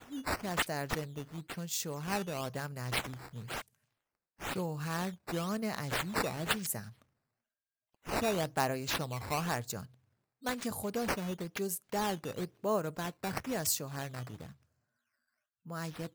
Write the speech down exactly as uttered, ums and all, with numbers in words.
هیچ کس در زندگی چون شوهر به آدم نزدیک نیست. شوهر جان عزیز عزیزم. شاید برای شما خواهر جان، من که خدا شاهد جز درد و ادبار و بدبختی از شوهر ندیدم. مؤید